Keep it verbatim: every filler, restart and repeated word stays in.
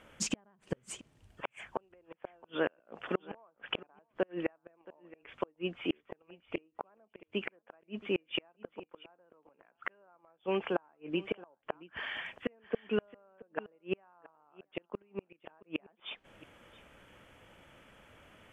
chiar astăzi. Un benetaj frumos, chiar astăzi avem o expoziție, se numește Icoană pe sticlă, tradiție și artă populară românească. Am ajuns la ediția la opta. Se întâmplă Galeria Cercului Militar Iași.